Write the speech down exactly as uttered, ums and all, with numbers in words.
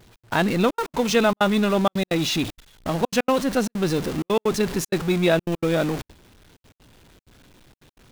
אני לא במקום של המאמין או לא מאמין האישי. במקום שאני לא רוצה להתעסק בזה יותר. לא רוצה להתעסק באם יענו או לא יענו.